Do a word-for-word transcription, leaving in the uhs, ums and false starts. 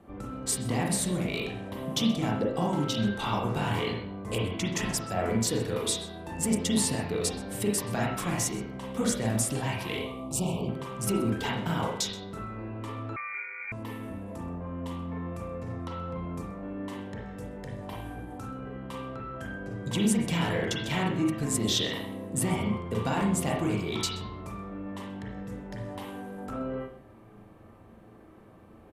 Snap Array. Check out the original power button and two transparent circles. These two circles fix by pressing. Push them slightly, then they will come out. Use a cutter to cut this position, then the button separated.